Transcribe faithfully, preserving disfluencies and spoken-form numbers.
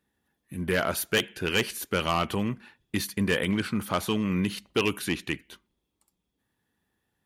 Der Aspekt Rechtsberatung ist in der englischen Fassung nicht berücksichtigt.